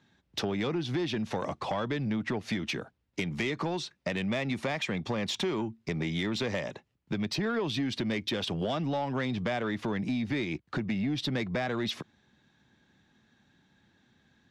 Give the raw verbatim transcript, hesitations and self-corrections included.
Toyota's vision for a carbon-neutral future, in vehicles and in manufacturing plants too, in the years ahead. The materials used to make just one long-range battery for an E V could be used to make batteries for